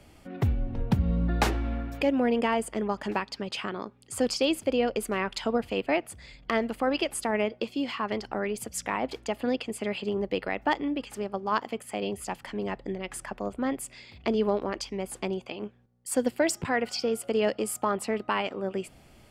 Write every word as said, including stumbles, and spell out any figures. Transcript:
Good morning guys, and welcome back to my channel. So today's video is my October favorites, and before we get started, if you haven't already subscribed, definitely consider hitting the big red button because we have a lot of exciting stuff coming up in the next couple of months and you won't want to miss anything. So the first part of today's video is sponsored by Lily.